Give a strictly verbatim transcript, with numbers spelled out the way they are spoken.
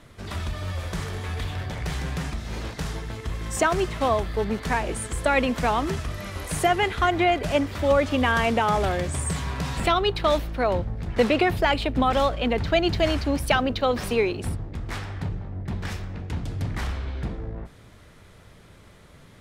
Xiaomi twelve will be priced starting from seven hundred forty-nine dollars. Xiaomi twelve Pro, the bigger flagship model in the twenty twenty-two Xiaomi twelve series.